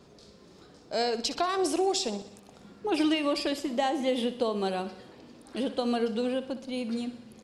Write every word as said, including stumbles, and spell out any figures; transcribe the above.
Чекаємо зрушень. Можливо, щось іде з Житомира. Житомиру дуже потрібні.